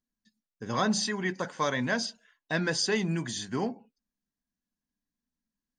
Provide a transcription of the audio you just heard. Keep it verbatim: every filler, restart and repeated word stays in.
Dɣa nsiwel i ṭṭakfaṛ-ines, amasay n ugezdu.